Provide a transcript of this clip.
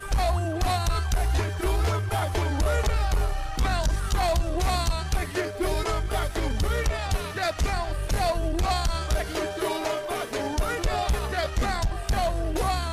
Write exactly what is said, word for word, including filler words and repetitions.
so hard, you do the Macarena. Bounce so hard, you do the Macarena. That bounce so hard, you do the Macarena. That bounce so hard.